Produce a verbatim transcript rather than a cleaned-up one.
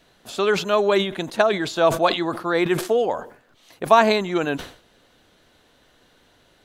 So there's no way you can tell yourself what you were created for. If I hand you an